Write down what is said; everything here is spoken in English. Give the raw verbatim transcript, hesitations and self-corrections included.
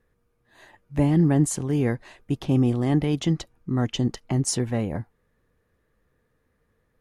Van Rensselaer became a land agent, merchant, and surveyor.